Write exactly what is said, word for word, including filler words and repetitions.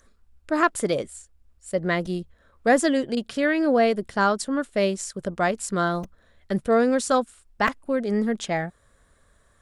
"Perhaps it is," said Maggie, resolutely clearing away the clouds from her face with a bright smile and throwing herself backward in her chair.